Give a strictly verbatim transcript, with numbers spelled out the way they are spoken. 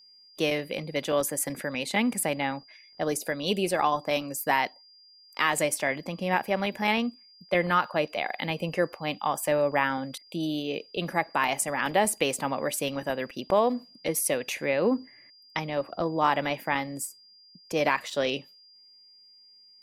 give individuals this information, because I know, at least for me, these are all things that as I started thinking about family planning, they're not quite there. And I think your point also around the incorrect bias around us based on what we're seeing with other people is so true. I know a lot of my friends did actually